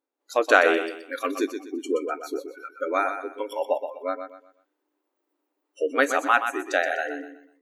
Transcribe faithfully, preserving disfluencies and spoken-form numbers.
เข้าใจในความรู้สึกคุณชวนบางส่วนแต่ว่าต้องขอบอกว่าผมไม่สามารถตัดสินใจอะไร